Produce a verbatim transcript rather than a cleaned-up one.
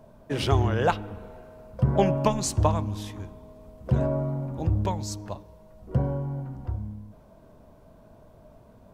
Ces gens-là, on ne pense pas, monsieur. On ne pense pas.